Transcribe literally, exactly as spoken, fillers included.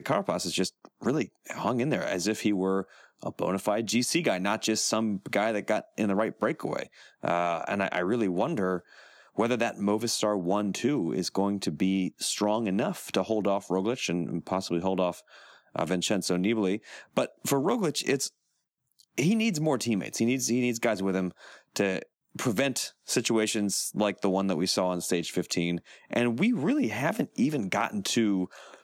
Carapaz has just really hung in there as if he were a bona fide G C guy, not just some guy that got in the right breakaway. Uh, and I, I really wonder whether that Movistar one two is going to be strong enough to hold off Roglic and possibly hold off uh, Vincenzo Nibali. But for Roglic, it's he needs more teammates. He needs he needs guys with him to prevent situations like the one that we saw on stage fifteen. And we really haven't even gotten to